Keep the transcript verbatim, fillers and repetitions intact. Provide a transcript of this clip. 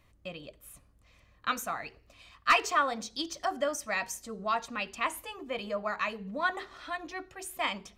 Idiots. I'm sorry. I challenge each of those reps to watch my testing video where I one hundred percent